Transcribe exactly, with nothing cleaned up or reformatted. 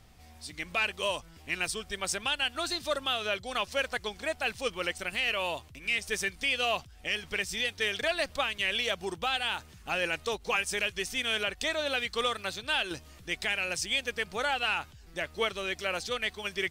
Sin embargo, en las últimas semanas no se ha informado de alguna oferta concreta al fútbol extranjero. En este sentido, el presidente del Real España, Elías Burbara, adelantó cuál será el destino del arquero de la bicolor nacional de cara a la siguiente temporada, de acuerdo a declaraciones con el director